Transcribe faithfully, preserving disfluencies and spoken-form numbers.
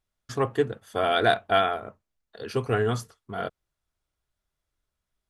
اشرب كده فلا. آه، شكرا يا اسطى.